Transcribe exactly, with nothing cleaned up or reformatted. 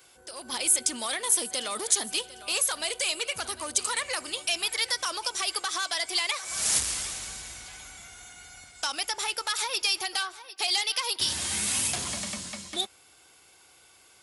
तो भाई सेठी मरण सहित लड़ुचंती ए समय तो एमिति कथा कहूची खराब लागुनी एमिति तो तुमको भाई को बाहा बार थिला ना तमे तो भाई को बाहा ही जाई थंदा हेलोनी काहे की